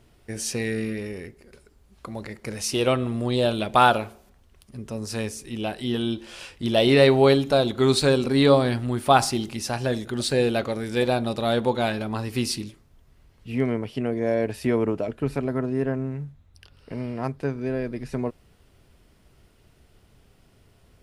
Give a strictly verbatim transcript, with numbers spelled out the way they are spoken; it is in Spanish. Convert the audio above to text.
se como que crecieron muy a la par. Entonces, y la, y, el, y la ida y vuelta, el cruce del río es muy fácil. Quizás la, el cruce de la cordillera en otra época era más difícil. Yo me imagino que debe haber sido brutal cruzar la cordillera en, en- antes de, de que se